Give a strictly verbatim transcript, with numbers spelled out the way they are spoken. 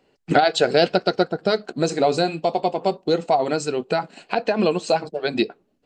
قاعد شغال تك تك تك تك تك، ماسك الاوزان، باب باب باب باب، ويرفع وينزل وبتاع. حتى يعمل لو نص ساعه خمسة وأربعين دقيقه.